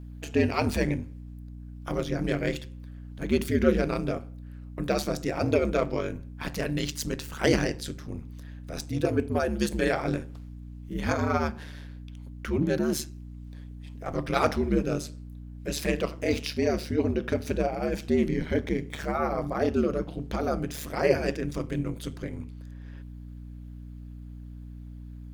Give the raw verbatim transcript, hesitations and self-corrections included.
zu den Anfängen. Aber Sie haben ja recht, da geht viel durcheinander. Und das, was die anderen da wollen, hat ja nichts mit Freiheit zu tun. Was die damit meinen, wissen wir ja alle. Ja, tun wir das? Aber klar tun wir das. Es fällt doch echt schwer, führende Köpfe der AfD wie Höcke, Krah, Weidel oder Kruppalla mit Freiheit in Verbindung zu bringen.